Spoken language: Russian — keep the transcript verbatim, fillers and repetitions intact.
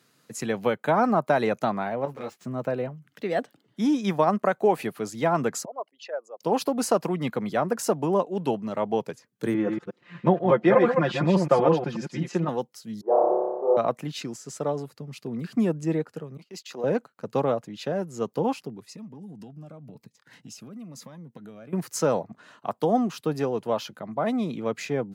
ВК Наталья Танаева. Здравствуйте, Наталья. Привет. И Иван Прокофьев из Яндекса. Он отвечает за то, чтобы сотрудникам Яндекса было удобно работать. Привет. Ну, во-первых, начну с того, что действительно вот я отличился сразу в том, что у них нет директора, у них есть человек, который отвечает за то, чтобы всем было удобно работать. И сегодня мы с вами поговорим в целом о том, что делают ваши компании и вообще